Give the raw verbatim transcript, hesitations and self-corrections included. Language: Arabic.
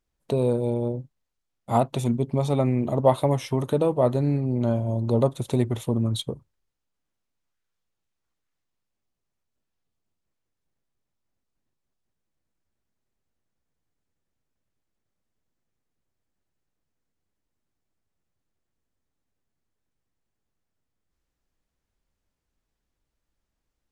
آه، قعدت في البيت مثلا أربع خمس شهور كده، وبعدين آه، جربت في تيلي بيرفورمانس بقى.